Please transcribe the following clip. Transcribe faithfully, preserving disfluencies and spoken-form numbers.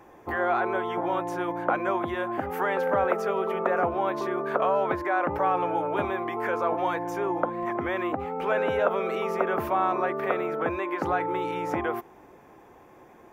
Girl, I know you want to. I know your friends probably told you that I want you. I always got a problem with women because I want to. Many, plenty of them easy to find like pennies, but niggas like me easy to